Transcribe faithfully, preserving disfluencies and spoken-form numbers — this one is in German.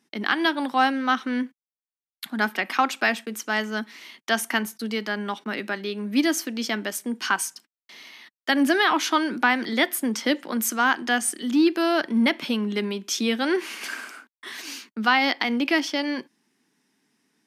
in anderen Räumen machen oder auf der Couch beispielsweise. Das kannst du dir dann nochmal überlegen, wie das für dich am besten passt. Dann sind wir auch schon beim letzten Tipp, und zwar das liebe Napping limitieren, weil ein Nickerchen